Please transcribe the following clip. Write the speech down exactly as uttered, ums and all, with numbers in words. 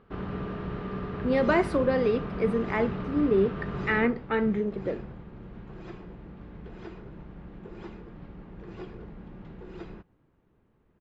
Nearby Soda Lake is an alkali lake and undrinkable.